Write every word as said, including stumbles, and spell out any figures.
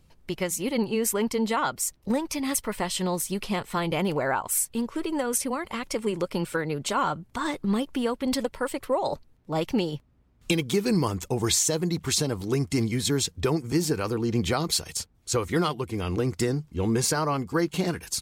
Because you didn't use LinkedIn Jobs. LinkedIn has professionals you can't find anywhere else, including those who aren't actively looking for a new job, but might be open to the perfect role, like me. In a given month, over seventy percent of LinkedIn users don't visit other leading job sites. So if you're not looking on LinkedIn, you'll miss out on great candidates